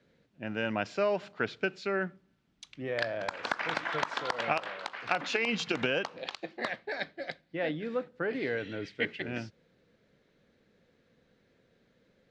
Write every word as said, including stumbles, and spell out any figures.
And then myself, Chris Pitzer. Yes, Chris Pitzer. Uh, I've changed a bit. Yeah, you look prettier in those pictures. Yeah.